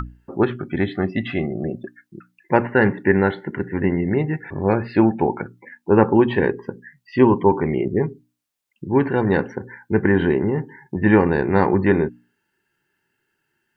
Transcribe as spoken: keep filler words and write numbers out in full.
ось поперечного сечения меди. Подставим теперь наше сопротивление меди в силу тока. Тогда получается, сила тока меди будет равняться напряжение, деленное на удельное